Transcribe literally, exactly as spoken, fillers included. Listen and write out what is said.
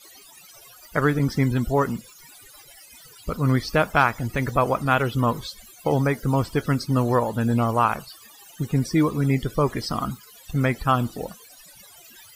Everything seems important. But when we step back and think about what matters most, what will make the most difference in the world and in our lives, we can see what we need to focus on, to make time for.